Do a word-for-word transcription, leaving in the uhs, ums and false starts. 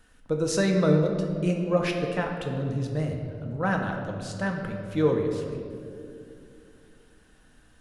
But the same moment, in rushed the captain and his men, and ran at them, stamping furiously.